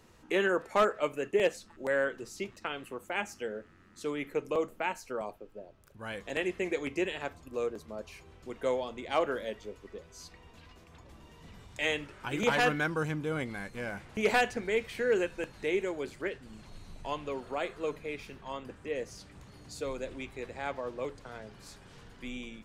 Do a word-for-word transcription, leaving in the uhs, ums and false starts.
inner part of the disk where the seek times were faster, so we could load faster off of them. Right. And anything that we didn't have to load as much would go on the outer edge of the disk. And I, he had, I remember him doing that, yeah. He had to make sure that the data was written on the right location on the disk so that we could have our load times be